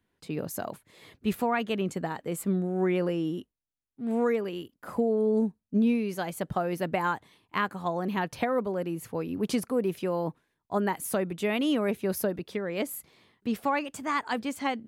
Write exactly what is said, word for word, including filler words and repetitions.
to yourself. Before I get into that, there's some really, really cool news, I suppose, about alcohol and how terrible it is for you, which is good if you're on that sober journey or if you're sober curious. Before I get to that, I've just had